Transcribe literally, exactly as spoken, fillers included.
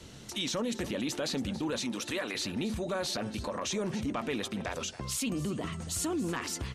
Y son especialistas en pinturas industriales, ignífugas, anticorrosión y papeles pintados. Sin duda, son más.